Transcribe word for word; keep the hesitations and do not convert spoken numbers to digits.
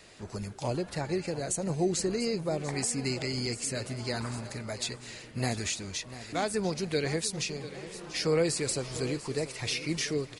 بکنیم. قالب تغییر کرده، اصلا حوصله یک برنامه سی دقیقه یک ساعتی دیگه الان ممکنه بچه نداشته باشه. بعضی موجود داره حفظ میشه. شورای سیاستگذاری کودک تشکیل شد.